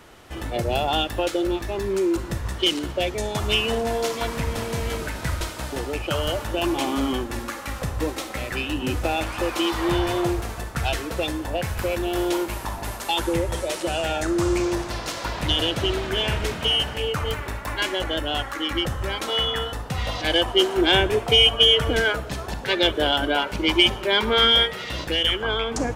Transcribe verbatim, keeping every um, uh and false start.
పరాపదనకం చింతయామియోనం పురుషోత్తమాం పుండరీకాక్షదివ్యా హరిసంభర్షణ అదోషజాం నరసింహారుచే నగదరాత్రి విక్రమ నరసింహారుచే నగదరాత్రి విక్రమ శరణాగత